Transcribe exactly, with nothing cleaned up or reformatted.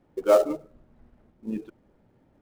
forgotten. You need to